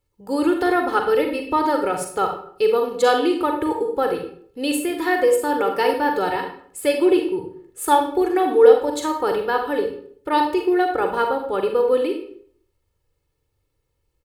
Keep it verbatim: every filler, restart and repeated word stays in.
ଗୁରୁତର ଭାବରେ ବିପଦଗ୍ରସ୍ତ ଏବଂ ଜଲ୍ଲିକଟ୍ଟୁ ଉପରେ ନିଷେଧାଦେଶ ଲଗାଇବା ଦ୍ୱାରା ସେଗୁଡ଼ିକୁ ସମ୍ପୂର୍ଣ୍ଣ ମୂଳପୋଛ କରିବା ଭଳି ପ୍ରତିକୂଳ ପ୍ରଭାବ ପଡ଼ିବ ବୋଲି